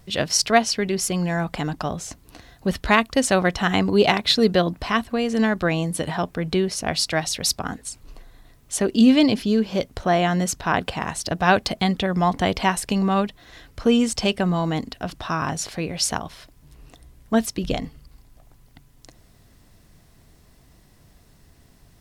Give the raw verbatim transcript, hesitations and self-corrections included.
of stress-reducing neurochemicals. With practice over time, we actually build pathways in our brains that help reduce our stress response. So even if you hit play on this podcast about to enter multitasking mode, please take a moment of pause for yourself. Let's begin.